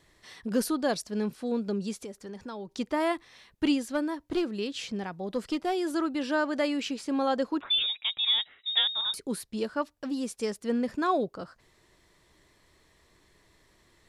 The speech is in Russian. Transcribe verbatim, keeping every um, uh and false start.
Государственным фондом естественных наук Китая призвано привлечь на работу в Китае из-за рубежа выдающихся молодых ученых, успехов в естественных науках.